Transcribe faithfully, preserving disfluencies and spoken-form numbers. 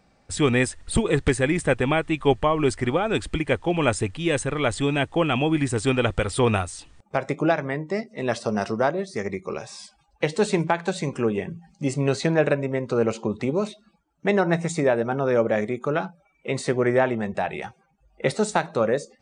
Su especialista temático Pablo Escribano explica cómo la sequía se relaciona con la movilización de las personas. Particularmente en las zonas rurales y agrícolas. Estos impactos incluyen disminución del rendimiento de los cultivos, menor necesidad de mano de obra agrícola e inseguridad alimentaria. Estos factores